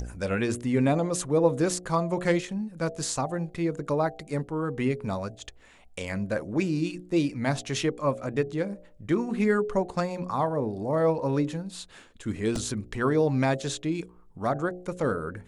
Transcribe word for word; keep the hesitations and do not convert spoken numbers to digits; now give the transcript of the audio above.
that it is the unanimous will of this convocation that the sovereignty of the Galactic Emperor be acknowledged, and that we, the Mastership of Aditya, do here proclaim our loyal allegiance to His Imperial Majesty Roderick the Third,